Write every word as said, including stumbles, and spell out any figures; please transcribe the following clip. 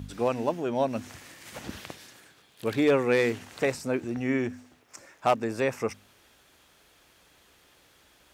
It's gone a lovely morning. We're here uh, testing out the new Harley Zephyr